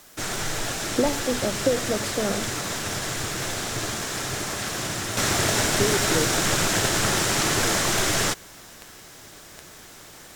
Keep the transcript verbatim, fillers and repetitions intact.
Plastic of reflection.